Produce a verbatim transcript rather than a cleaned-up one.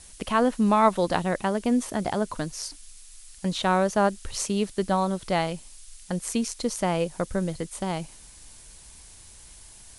The Caliph marvelled at her elegance and eloquence, and Shahrazad perceived the dawn of day, and ceased to say her permitted say.